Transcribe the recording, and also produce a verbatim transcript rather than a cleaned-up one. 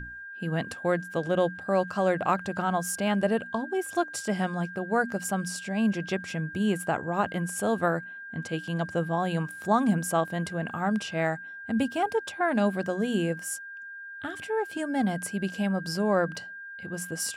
He went towards the little pearl-colored octagonal stand that had always looked to him like the work of some strange Egyptian bees that wrought in silver, and taking up the volume, flung himself into an armchair and began to turn over the leaves. After a few minutes, he became absorbed. It was the